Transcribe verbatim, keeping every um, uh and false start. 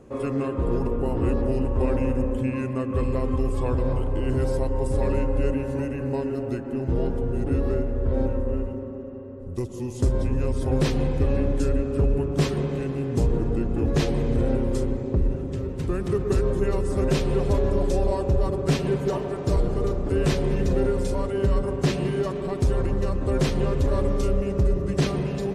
ਜਿੰਨਾ ਕੋੜ ਭਾਵੇਂ ਬੋਲ ਪਾਣੀ ਰੁੱਖੀ ਇਹਨਾਂ ਗੱਲਾਂ ਤੋਂ ਸੜਨ ਇਹ ਸੱਤ ਸਾਲੇ ਤੇਰੀ ਮੇਰੀ ਮੰਗਦੇ ਕਿਉਂ ਮੌਤ ਮੇਰੇ ਵੇ ਦੱਸੋ ਸੱਚੀਆਂ ਸੋਹਣੀ ਗੱਲੀ ਕਿਹੜੀ ਚੁੱਪ ਕਰਕੇ ਨਹੀਂ ਮੰਗਦੇ ਕਿਉਂ ਮੌਤ ਮੇਰੇ ਵੇ ਪਿੰਡ ਬੈਠਿਆ ਸਰੀ ਹੱਥ ਹੌਲਾ ਕਰ ਦਈਏ ਜੱਟ ਡਾਲਰ ਤੇ ਮੇਰੇ ਸਾਰੇ ਅਰਬੀਏ ਅੱਖਾਂ ਚੜੀਆਂ ਤੜੀਆਂ ਕਰਨ ਨਹੀਂ ਦਿੰਦੀਆਂ